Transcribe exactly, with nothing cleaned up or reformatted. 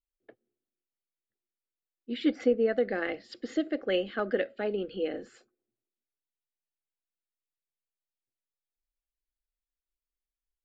You should see the other guy, specifically how good at fighting he is.